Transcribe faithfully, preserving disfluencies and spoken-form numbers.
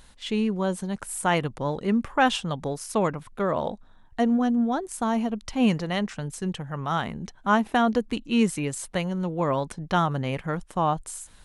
She was an excitable, impressionable sort of girl, and when once I had obtained an entrance into her mind, I found it the easiest thing in the world to dominate her thoughts.